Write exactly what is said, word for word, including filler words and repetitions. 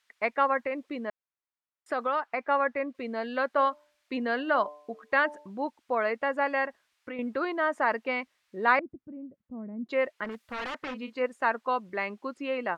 एका वाटेन पिन सगळो एका वाटेन पिनल्लो तो पिनल्लो उगटांच बूक पळयता जाल्यार प्रिंटूय ना सारकें लायट प्रिंट थोड्यांचेर आनी थोड्या पेजीचेर सारको ब्लँकूच येयला.